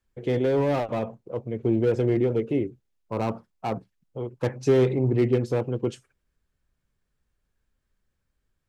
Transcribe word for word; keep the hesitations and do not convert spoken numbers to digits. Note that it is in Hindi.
अकेले हो आप, आप अपने कुछ भी ऐसे वीडियो देखी, और आप आप कच्चे इंग्रेडिएंट्स से आपने कुछ